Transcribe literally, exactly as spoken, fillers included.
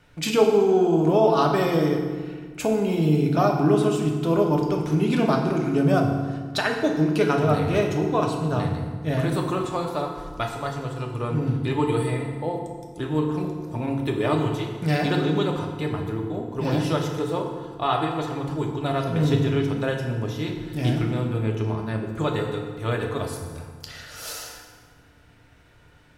정치적으로 아베 총리가 물러설 수 있도록 어떤 분위기를 만들어주려면 짧고 굵게 가져가는 네. 게 좋을 것 같습니다. 예. 그래서 그런 차원에서 말씀하신 것처럼 그런 음. 일본 여행, 어? 일본 한국 관광객 때 왜 안 오지? 예. 이런 의문을 갖게 만들고 그런 걸 예. 이슈화시켜서 아, 아베가 잘못하고 있구나라는 음. 메시지를 전달해주는 것이 예. 이 불매운동의 좀 하나의 목표가 되어야 될 것 같습니다.